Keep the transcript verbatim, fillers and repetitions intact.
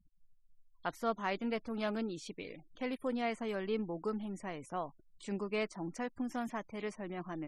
앞서 바이든 대통령은 이십일 캘리포니아에서 열린 모금 행사에서 중국의 정찰풍선 사태를 설명하며